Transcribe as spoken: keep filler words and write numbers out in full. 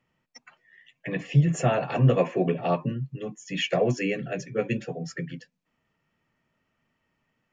Eine Vielzahl anderer Vogelarten nutzt die Stauseen als Überwinterungsgebiet.